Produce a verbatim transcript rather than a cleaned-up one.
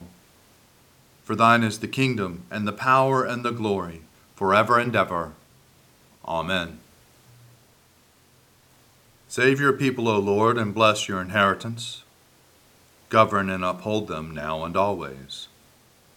For thine is the kingdom, and the power, and the glory, forever and ever. Amen. Save your people, O Lord, and bless your inheritance. Govern and uphold them now and always.